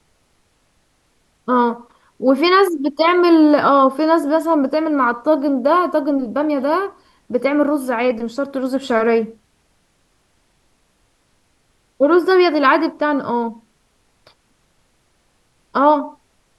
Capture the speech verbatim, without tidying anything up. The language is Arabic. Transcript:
اه. وفي ناس بتعمل اه في ناس مثلا بتعمل مع الطاجن ده، طاجن البامية ده، بتعمل رز عادي، مش شرط رز بشعرية. ورز ابيض العادي بتاعنا. اه. اه.